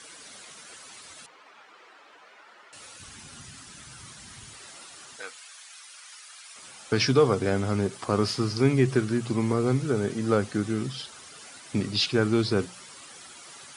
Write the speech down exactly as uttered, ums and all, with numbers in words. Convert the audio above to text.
Ve şu da var yani hani parasızlığın getirdiği durumlardan bir de hani illa görüyoruz. Hani ilişkilerde özel